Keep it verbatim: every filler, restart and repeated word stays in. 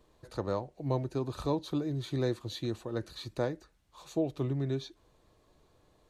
Electrabel, momenteel de grootste energieleverancier voor elektriciteit, gevolgd door Luminus